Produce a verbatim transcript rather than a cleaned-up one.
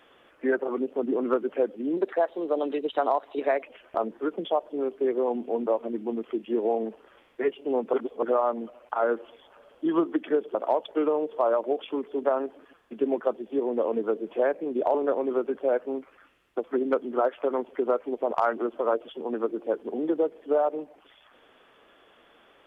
die jetzt aber nicht nur die Universität Wien betreffen, sondern die sich dann auch direkt ans Wissenschaftsministerium und auch an die Bundesregierung richten und hören als Überbegriff der Ausbildung, freier Hochschulzugang, die Demokratisierung der Universitäten, die Augen der Universitäten. Das Behindertengleichstellungsgesetz muss an allen österreichischen Universitäten umgesetzt werden.